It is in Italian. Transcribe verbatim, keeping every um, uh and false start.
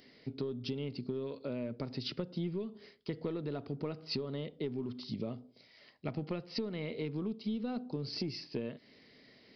genetico eh, partecipativo, che è quello della popolazione evolutiva. La popolazione evolutiva consiste